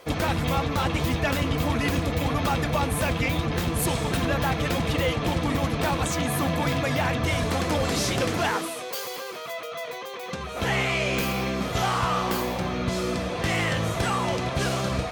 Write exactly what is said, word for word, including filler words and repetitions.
書くまんまで火種に惚れるところまでワンサゲイン外面だけの綺麗事よりかは心底今やりてえことに忍ばす